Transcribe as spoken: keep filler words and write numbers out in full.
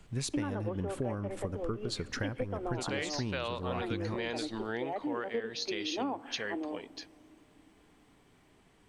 This band had been formed for the purpose of trapping the principal the streams of the Rocky Mountains. The base fell under the command of Marine Corps Air Station, Cherry Point.